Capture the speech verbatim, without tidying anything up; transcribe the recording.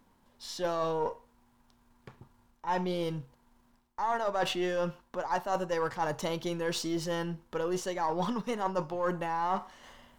So, I mean, I don't know about you, but I thought that they were kind of tanking their season. But at least they got one win on the board now.